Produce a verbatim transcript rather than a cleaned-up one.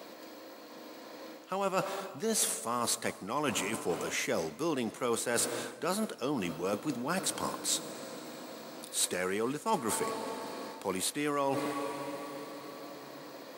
However, this fast technology for the shell building process doesn't only work with wax parts. Stereolithography, polystyrol,